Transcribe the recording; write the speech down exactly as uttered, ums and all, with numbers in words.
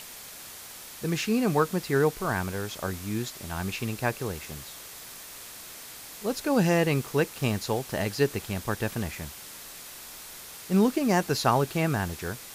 The machine and work material parameters are used in iMachining calculations. Let's go ahead and click Cancel to exit the CAM part definition. In looking at the SolidCAM Manager,